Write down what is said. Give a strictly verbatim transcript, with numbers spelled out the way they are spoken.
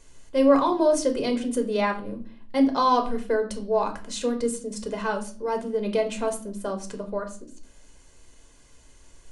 They were almost at the entrance of the avenue, and all preferred to walk the short distance to the house rather than again trust themselves to the horses.